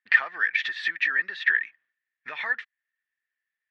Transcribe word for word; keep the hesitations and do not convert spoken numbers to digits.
coverage to suit your industry. The Hartford